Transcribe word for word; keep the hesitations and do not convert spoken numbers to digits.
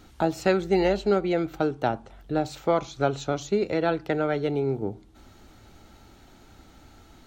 Els seus diners no havien faltat, l'esforç del soci era el que no veia ningú.